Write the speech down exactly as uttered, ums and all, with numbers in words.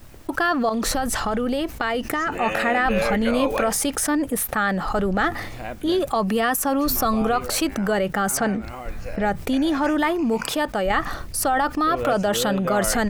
का वंशजहरूले पाइका अखाडा भनिने प्रशिक्षण स्थानहरूमा यी अभ्यासहरू संरक्षित गरेका छन् र तिनीहरूलाई मुख्यतया सडकमा प्रदर्शन गर्छन्।